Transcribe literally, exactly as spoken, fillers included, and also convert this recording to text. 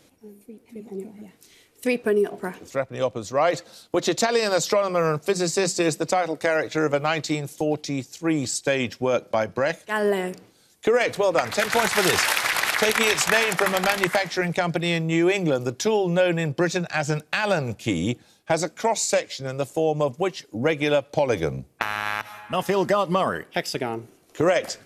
Threepenny Opera. Threepenny Opera. Threepenny Opera's right. Which Italian astronomer and physicist is the title character of a nineteen forty-three stage work by Brecht? Galileo. Correct. Well done. Ten points for this. Taking its name from a manufacturing company in New England, the tool known in Britain as an Allen key has a cross-section in the form of which regular polygon? Nuffield Guard Murray. Hexagon. Correct.